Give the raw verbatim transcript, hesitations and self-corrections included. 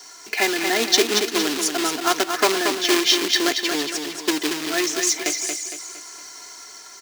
became a major influence among other prominent Jewish intellectuals, including Moses Hess.